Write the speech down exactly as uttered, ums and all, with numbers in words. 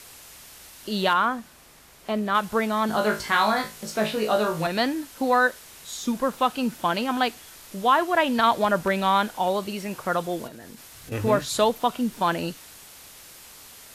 yeah, and not bring on other talent, especially other women who are super fucking funny. I'm like, why would I not want to bring on all of these incredible women mm-hmm. who are so fucking funny?